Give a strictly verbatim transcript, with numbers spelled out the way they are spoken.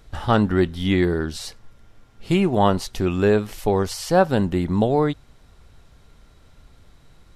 hundred years. He wants to live for seventy more years.